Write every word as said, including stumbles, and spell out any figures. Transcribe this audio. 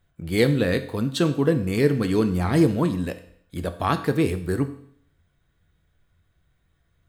கேம்ல கொஞ்சம் கூட நேர்மையோ நியாயமோ இல்ல, இத பாக்கவே வெறுப்